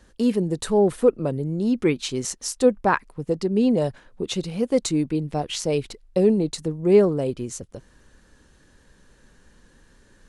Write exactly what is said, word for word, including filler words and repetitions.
Even the tall footman in knee breeches stood back with a demeanour which had hitherto been vouchsafed only to the real ladies of the